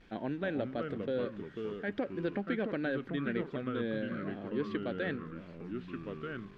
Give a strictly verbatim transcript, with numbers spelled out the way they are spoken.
ஆன்லைன்ல பார்த்தப்ப I thought இந்த டாபிக்கா பண்ணா எப்படி நினைக்கும்னு யோசிச்சு பார்த்தேன் யோசிச்சு பார்த்தேன்